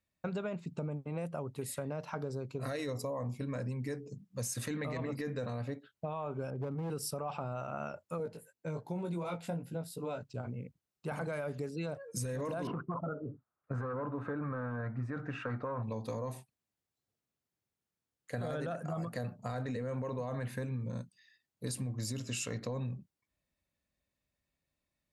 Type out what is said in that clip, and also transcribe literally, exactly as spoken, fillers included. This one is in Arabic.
الكلام ده باين في الثمانينات او التسعينات حاجه زي كده. ايوه طبعا فيلم قديم جدا، بس فيلم اه جميل بس جدا على فكرة. اه ج- جميل الصراحه. آه، آه، كوميدي واكشن في نفس الوقت يعني. دي حاجه اعجازيه زي ما تلاقيش في برضو الفتره دي. زي برضو فيلم آه، جزيرة الشيطان لو تعرفه. كان آه عادل لا ده ع- ما كان عادل إمام برضو عامل فيلم آه، اسمه جزيرة الشيطان.